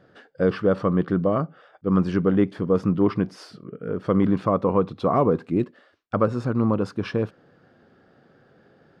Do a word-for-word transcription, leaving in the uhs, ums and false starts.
äh, schwer vermittelbar, wenn man sich überlegt, für was ein Durchschnittsfamilienvater heute zur Arbeit geht. Aber es ist halt nun mal das Geschäft.